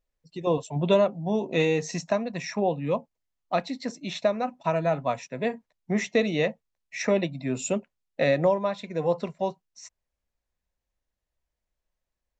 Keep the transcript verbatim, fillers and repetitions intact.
Etkili olsun. Bu dönem bu e, sistemde de şu oluyor. Açıkçası işlemler paralel başlıyor ve müşteriye şöyle gidiyorsun. E, normal şekilde waterfall